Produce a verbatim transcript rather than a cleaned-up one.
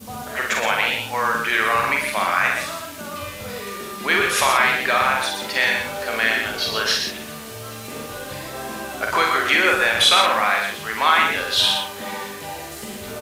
twenty or Deuteronomy five, we would find God's Ten Commandments listed. A quick review of them summarized remind us